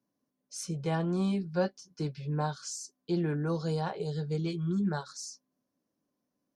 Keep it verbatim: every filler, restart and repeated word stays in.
Ces derniers votent début mars et le lauréat est révélé mi-mars.